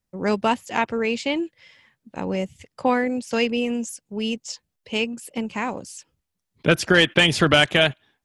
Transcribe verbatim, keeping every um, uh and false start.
robust operation uh, with corn, soybeans, wheat, pigs, and cows. That's great. Thanks, Rebecca.